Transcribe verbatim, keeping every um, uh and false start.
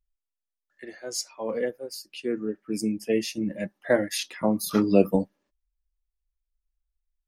It has however secured representation at parish council level.